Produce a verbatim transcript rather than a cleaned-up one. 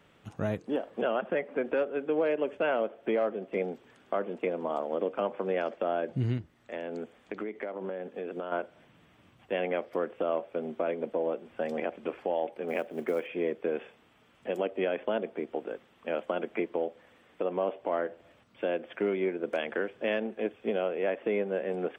right? Yeah, no, I think that the, the way it looks now, it's the Argentine Argentina model. It'll come from the outside, mm-hmm. and the Greek government is not standing up for itself and biting the bullet and saying we have to default and we have to negotiate this, and like the Icelandic people did. You know, Icelandic people, for the most part, said screw you to the bankers, and it's you know I see in the in the